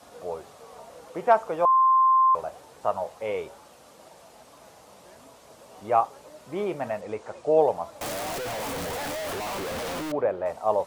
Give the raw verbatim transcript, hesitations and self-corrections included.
pois. Pitäisikö jolle sanoa ei? Ja viimeinen, eli kolmas, uudelleen aloittaa.